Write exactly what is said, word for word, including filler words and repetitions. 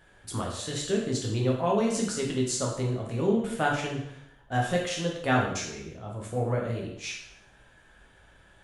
To my sister, his demeanor always exhibited something of the old-fashioned, affectionate gallantry of a former age.